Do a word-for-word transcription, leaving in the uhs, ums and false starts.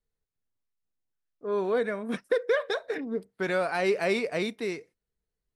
Oh, bueno, pero ahí, ahí, ahí te,